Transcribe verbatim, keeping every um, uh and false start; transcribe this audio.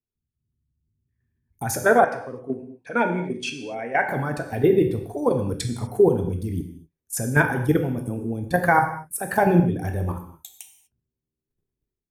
A sadara ta farko tana nuni da cewa ya kamata a daidaita kowane mutum a kowane bagire, sannan a girmama ‘yan'uwantaka tsakanin bil'adama.